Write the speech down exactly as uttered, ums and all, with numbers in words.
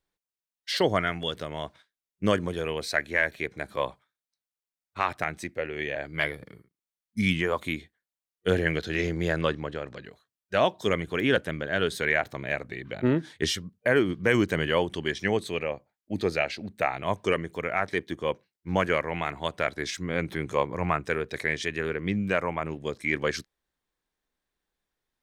soha nem voltam a Nagy Magyarország jelképnek a hátán cipelője, meg így, aki örjöngött, hogy én milyen nagy magyar vagyok. De akkor, amikor életemben először jártam Erdélyben, hmm. és elő, beültem egy autóba, és nyolc óra utazás után, akkor, amikor átléptük a magyar-román határt, és mentünk a román területeken, és egyelőre minden románul volt kiírva, és